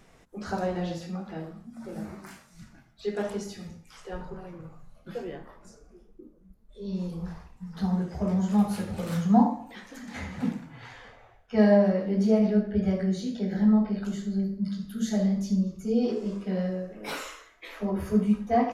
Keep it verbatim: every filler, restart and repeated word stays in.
On travaille la gestion interne. Voilà. J'ai pas de questions. C'était un problème. Très bien. Et dans le prolongement de ce prolongement, que le dialogue pédagogique est vraiment quelque chose qui touche à l'intimité et qu'il faut, faut du tact.